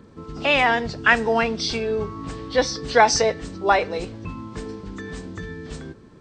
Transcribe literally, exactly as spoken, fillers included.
And I'm going to just dress it lightly.